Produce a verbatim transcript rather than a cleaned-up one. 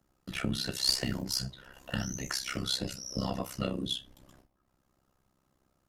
intrusive sills and extrusive lava flows.